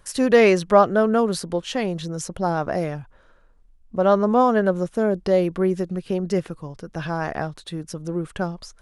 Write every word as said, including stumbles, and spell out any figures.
Two days brought no noticeable change in the supply of air, but on the morning of the third day breathing became difficult at the high altitudes of the rooftops.